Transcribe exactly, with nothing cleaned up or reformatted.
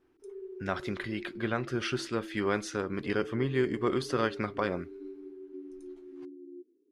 Nach dem Krieg gelangte Schüssler-Fiorenza mit ihrer Familie über Österreich nach Bayern.